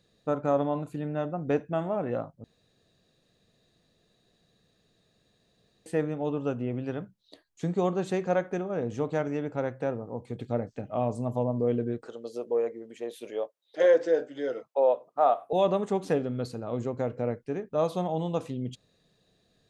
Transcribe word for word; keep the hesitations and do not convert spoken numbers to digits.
süper kahramanlı filmlerden Batman var ya, sevdiğim odur da diyebilirim. Çünkü orada şey karakteri var ya, Joker diye bir karakter var. O kötü karakter. Ağzına falan böyle bir kırmızı boya gibi bir şey sürüyor. Evet evet biliyorum. O ha o adamı çok sevdim mesela, o Joker karakteri. Daha sonra onun da filmi çıktı.